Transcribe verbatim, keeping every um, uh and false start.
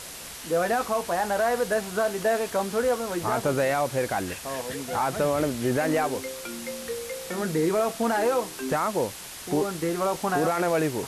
देवाड़ा खाओ पया न रहा है दस हजार लीधा के कम थोड़ी अपने वैसा। हाँ तो दे आओ फिर काल ले। हाँ तो मैंने लीधा ले आओ। तो मैं डेरी वाला फोन आयो। क्या को? डेरी वाला फोन आया। पुराने वाली को।